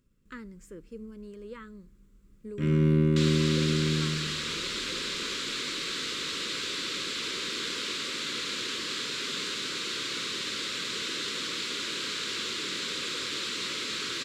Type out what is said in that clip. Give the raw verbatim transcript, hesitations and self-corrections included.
อ่านหนังสือพิมพ์วันนี้หรือยังรู้